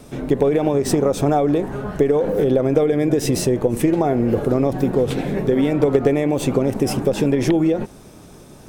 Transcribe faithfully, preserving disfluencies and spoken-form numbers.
que podríamos decir razonable, pero eh, lamentablemente si se confirman los pronósticos de viento que tenemos y con esta situación de lluvia,